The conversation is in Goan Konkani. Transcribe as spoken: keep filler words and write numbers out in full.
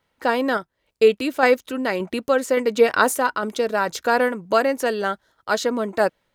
कांय ना एटी फायव टू नायण्टी पर्संट जें आसा आमचें राजकारण बरें चल्लां अशें म्हणटात